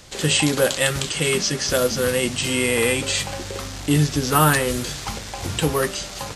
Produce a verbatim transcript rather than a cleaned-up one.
Toshiba M K six thousand eight G A H is designed to work